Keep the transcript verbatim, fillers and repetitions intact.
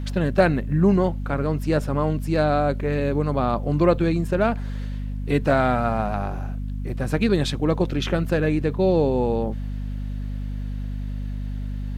Aste honetan, Luno, kargauntzia, zamauntziak, e, bueno, ba, ondoratu egin zela, eta eta ezakit, baina sekulako triskantza eragiteko